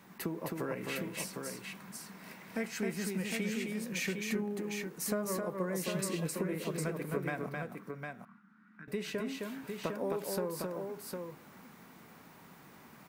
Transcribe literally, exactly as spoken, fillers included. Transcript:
to operations. operations. Actually, Actually this machine should do several operations in a fully automatic manner. Addition, but also